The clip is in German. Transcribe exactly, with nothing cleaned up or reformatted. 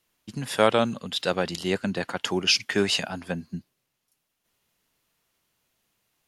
Frieden fördern und dabei die Lehren der katholischen Kirche anwenden.